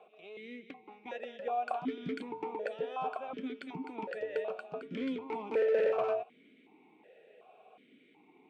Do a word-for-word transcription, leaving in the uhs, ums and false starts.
करियो ना आज भक्त पे धूप दे